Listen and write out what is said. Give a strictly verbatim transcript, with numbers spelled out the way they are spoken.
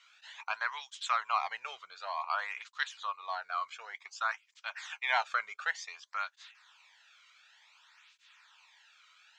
And they're all so nice. I mean, Northerners are. I mean, if Chris was on the line now, I'm sure he could say, you know how friendly Chris is, but...